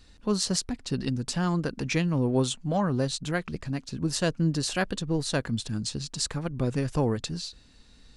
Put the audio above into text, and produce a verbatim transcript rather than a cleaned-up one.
It was suspected in the town that the general was more or less directly connected with certain disreputable circumstances discovered by the authorities.